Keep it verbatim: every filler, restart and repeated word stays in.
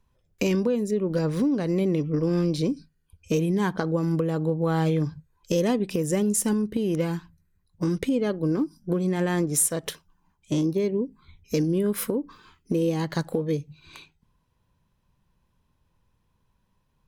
Embwa enzirugavu nga nnene bulungi erina akagwa mu bulago bwayo. Erabika ezanyisa mupiira. Omupiira guno gulina langi ssatu: enjeru, emmyufu n'eya kakobe.